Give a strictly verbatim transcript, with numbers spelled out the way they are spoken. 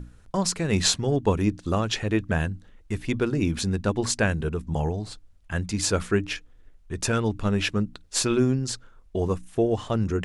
Ask any small-bodied, large-headed man if he believes in the double standard of morals, anti-suffrage, eternal punishment, saloons, or the four hundred